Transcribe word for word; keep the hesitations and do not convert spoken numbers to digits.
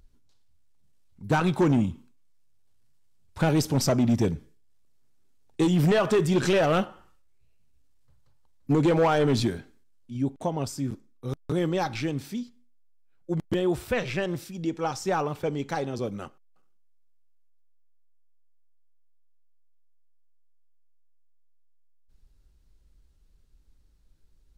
Gary Conny prend responsabilité. Et Yvner te dit clair, hein? Nous avons moyen, monsieur. Ils commencent à remettre avec jeune fille, ou bien ils fait jeune fille déplacer à l'enfermer dans la zone.